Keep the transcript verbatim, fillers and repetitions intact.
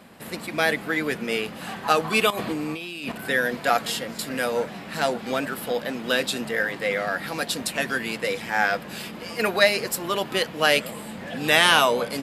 I think you might agree with me. Uh, we don't need their induction to know how wonderful and legendary they are, how much integrity they have. In a way, it's a little bit like now in